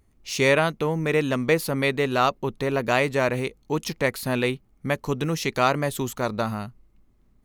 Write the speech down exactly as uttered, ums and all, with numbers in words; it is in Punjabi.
ਸ਼ੇਅਰਾਂ ਤੋਂ ਮੇਰੇ ਲੰਬੇ ਸਮੇਂ ਦੇ ਲਾਭ ਉੱਤੇ ਲਗਾਏ ਜਾ ਰਹੇ ਉੱਚ ਟੈਕਸਾਂ ਲਈ ਮੈਂ ਖੁਦ ਨੂੰ ਸ਼ਿਕਾਰ ਮਹਿਸੂਸ ਕਰਦਾ ਹਾਂ।